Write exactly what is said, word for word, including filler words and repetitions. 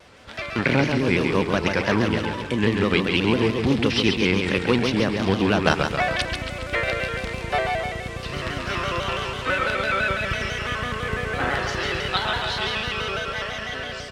Radio Europa de Cataluña, en el noventa y nueve punto siete en frecuencia modulada.